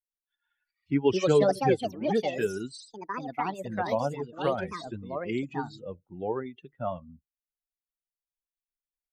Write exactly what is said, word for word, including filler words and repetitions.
He will, he will show, show his, his riches, riches in the body of Christ, in the, body of Christ, in the ages of glory to come.